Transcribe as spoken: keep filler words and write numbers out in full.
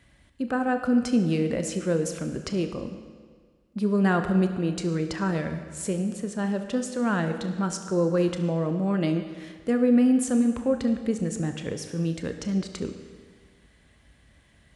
Ibarra continued as he rose from the table. "You will now permit me to retire, since, as I have just arrived and must go away tomorrow morning, there remain some important business matters for me to attend to."